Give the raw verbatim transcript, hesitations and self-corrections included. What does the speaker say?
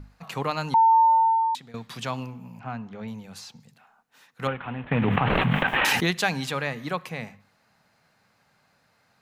결혼한 매우 부정한 여인이었습니다. 그럴 가능성이 높았습니다. 일 장 이 절에 이렇게